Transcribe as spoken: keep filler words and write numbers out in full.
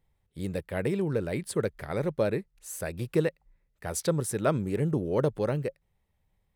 இந்த கடையில உள்ள லைட்ஸோட கலர பாரு, சகிக்கல. கஸ்டமர்ஸ் எல்லாம் மிரண்டு ஓடப் போறாங்க.